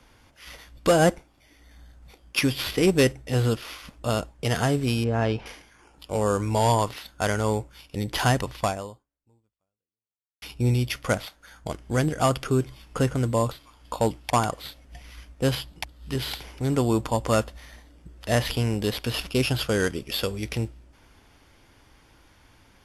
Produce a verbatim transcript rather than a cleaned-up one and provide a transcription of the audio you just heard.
But to save it as a uh, in I V E I or MOV, I don't know, any type of file, you need to press on Render Output, click on the box called Files. This this window will pop up asking the specifications for your video, so you can